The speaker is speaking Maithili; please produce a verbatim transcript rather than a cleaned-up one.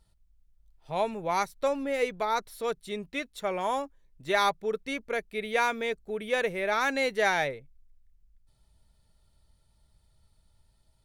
हम वास्तवमे एहि बातसँ चिन्तित छलहुँ जे आपूर्ति प्रक्रियामे कूरियर हेरा ने जाय।